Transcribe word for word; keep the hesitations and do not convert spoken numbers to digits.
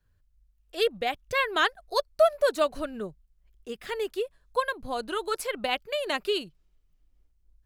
এই ব্যাটটার মান অত্যন্ত জঘন্য। এখানে কি কোনও ভদ্র গোছের ব্যাট নেই নাকি?